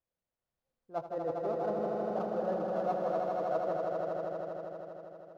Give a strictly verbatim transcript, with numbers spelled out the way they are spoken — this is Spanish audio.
La selección argentina fue realizada por la Federación.